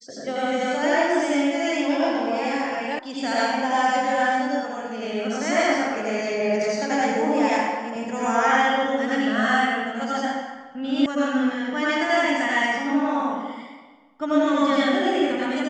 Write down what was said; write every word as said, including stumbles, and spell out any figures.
Yo estoy consciente y bueno, voy a, eh, quizás está llorando porque, no sé, o sea, porque le gusta la lluvia, entró algo, un animal, alguna cosa. Mi cuando me doy cuenta, o sea, es como, como ya no directamente